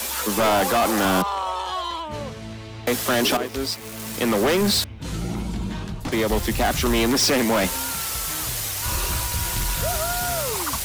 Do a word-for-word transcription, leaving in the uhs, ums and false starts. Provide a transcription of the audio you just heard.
We've uh, gotten uh, franchises in the wings. Be able to capture me in the same way.